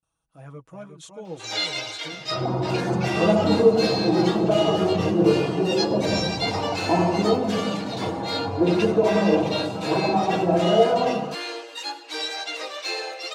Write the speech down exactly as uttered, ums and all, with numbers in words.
I have a private score for this.